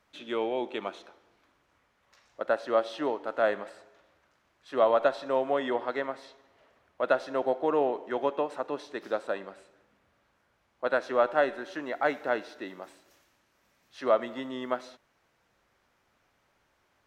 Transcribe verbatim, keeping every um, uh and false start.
修行を受けました。私は主をたたえます。主は私の思いを励まし、私の心をよごと諭してくださいます。私は絶えず主に相対しています。主は右にいまし、